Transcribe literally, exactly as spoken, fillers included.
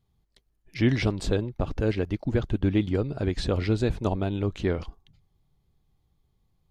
Jules Janssen partage la découverte de l'hélium avec Sir Joseph Norman Lockyer.